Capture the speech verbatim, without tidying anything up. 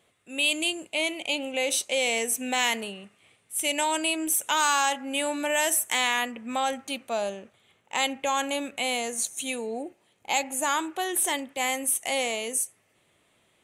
Meaning in English is many. Synonyms are numerous and multiple. Antonym is few. Example sentence is